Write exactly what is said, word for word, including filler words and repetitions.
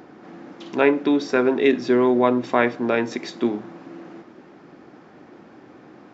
nine two seven eight zero one five nine six two